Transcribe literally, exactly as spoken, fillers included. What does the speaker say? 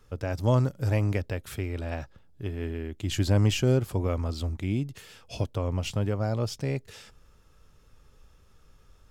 Tehát van rengetegféle ö, kisüzemi sör, fogalmazzunk így, hatalmas nagy a választék.